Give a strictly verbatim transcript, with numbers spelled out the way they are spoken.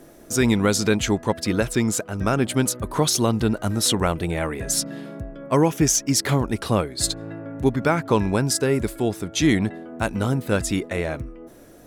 in residential property lettings and management across London and the surrounding areas. Our office is currently closed. We'll be back on Wednesday, the fourth of June at nine thirty a m